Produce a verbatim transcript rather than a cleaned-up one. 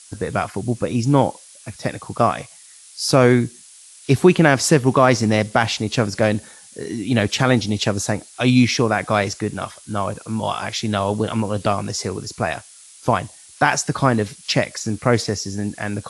a bit about football, but he's not a technical guy. So if we can have several guys in there bashing each other's going, you know, challenging each other, saying, are you sure that guy is good enough? No, I'm not. Actually, no, I'm not going to die on this hill with this player. Fine. That's the kind of checks and processes and, and the